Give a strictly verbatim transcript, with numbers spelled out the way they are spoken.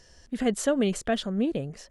We've had so many special meetings.